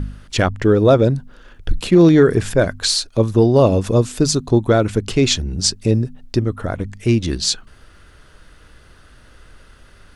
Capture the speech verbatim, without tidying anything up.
Chapter eleven. Peculiar Effects of the Love of Physical Gratifications in Democratic Ages.